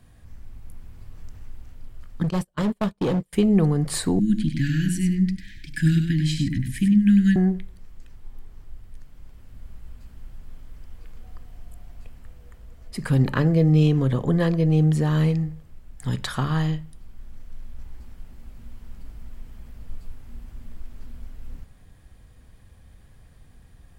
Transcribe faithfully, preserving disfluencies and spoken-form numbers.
Und lass einfach die Empfindungen zu, die da sind, die körperlichen Empfindungen. Sie können angenehm oder unangenehm sein, neutral.